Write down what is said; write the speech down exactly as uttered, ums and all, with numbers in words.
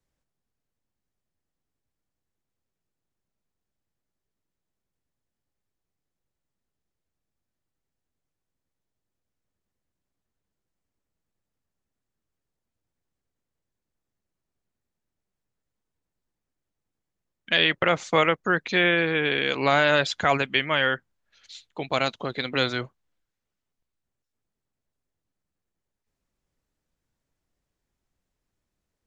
É ir pra fora porque lá a escala é bem maior comparado com aqui no Brasil.